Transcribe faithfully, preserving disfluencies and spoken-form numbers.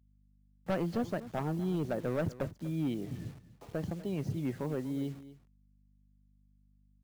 But it's just like Bali, like the rice patty. It's like something you see before already.